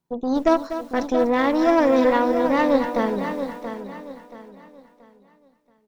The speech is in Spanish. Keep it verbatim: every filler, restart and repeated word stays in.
Partido partidario de la unidad de España.